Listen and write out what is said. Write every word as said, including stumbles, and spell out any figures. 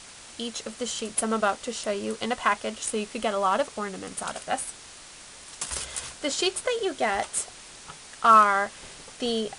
each of the sheets I'm about to show you in a package so you could get a lot of ornaments out of this. The sheets that you get are the